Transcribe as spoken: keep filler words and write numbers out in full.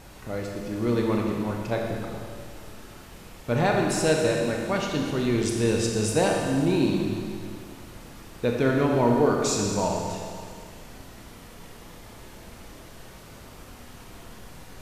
Christ, if you really want to get more technical. But having said that, my question for you is this: does that mean that there are no more works involved?